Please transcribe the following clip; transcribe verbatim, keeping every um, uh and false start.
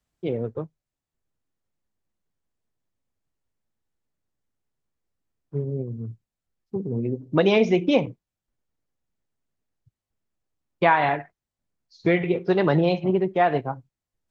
ये है वो तो। हम्म। मनी हाइस्ट देखी है? क्या यार, स्क्विड गेम तूने मनी हाइस्ट नहीं की तो क्या देखा?